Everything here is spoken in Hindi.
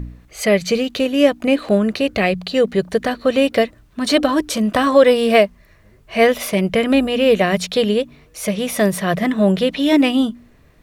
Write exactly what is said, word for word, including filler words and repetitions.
सर्जरी के लिए अपने खून के टाइप की उपयुक्तता को लेकर मुझे बहुत चिंता हो रही है। हेल्थ सेंटर में मेरे इलाज के लिए सही संसाधन होंगे भी या नहीं?